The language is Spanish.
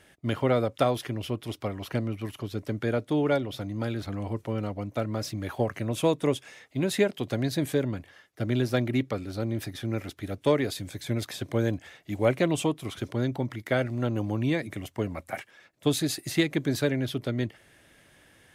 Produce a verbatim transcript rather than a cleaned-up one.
mejor adaptados que nosotros para los cambios bruscos de temperatura, los animales a lo mejor pueden aguantar más y mejor que nosotros, y no es cierto, también se enferman, también les dan gripas, les dan infecciones respiratorias, infecciones que se pueden, igual que a nosotros, que se pueden complicar en una neumonía y que los pueden matar. Entonces sí hay que pensar en eso también.